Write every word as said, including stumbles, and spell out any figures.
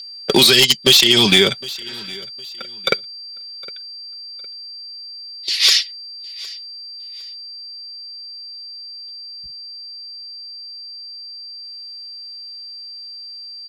uzaya gitme şeyi oluyor.